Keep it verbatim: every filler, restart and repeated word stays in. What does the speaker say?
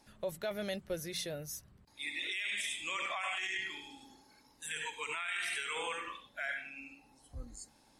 of government positions. It aims not only to recognize the role and